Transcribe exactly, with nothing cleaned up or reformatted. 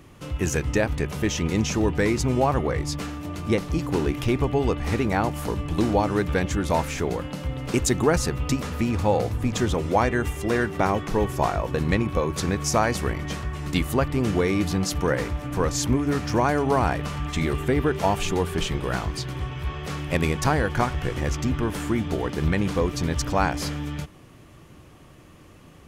is adept at fishing inshore bays and waterways, yet equally capable of heading out for blue water adventures offshore. Its aggressive deep V hull features a wider flared bow profile than many boats in its size range, deflecting waves and spray for a smoother, drier ride to your favorite offshore fishing grounds. And the entire cockpit has deeper freeboard than many boats in its class.